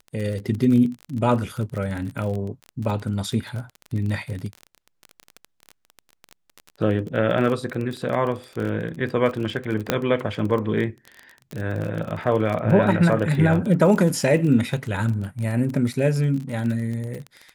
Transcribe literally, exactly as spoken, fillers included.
آه، تديني بعض الخبرة يعني أو بعض النصيحة من الناحية دي. طيب، آه، انا بس كان نفسي اعرف آه، ايه طبيعة المشاكل اللي بتقابلك، عشان برضو ايه آه، احاول آه، هو يعني احنا اساعدك احنا فيها. انت ممكن تساعدني بمشاكل عامة، يعني انت مش لازم يعني